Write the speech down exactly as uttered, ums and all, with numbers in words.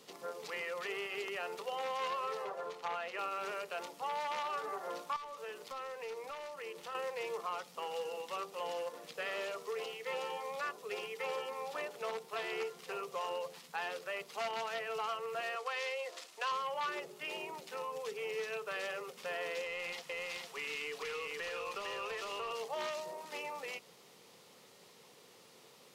Weary and worn, tired and torn, houses burning, no returning, hearts overflow. They're grieving at leaving with no place to go. As they toil on their way, now I seem to hear them say, we will build a little home in the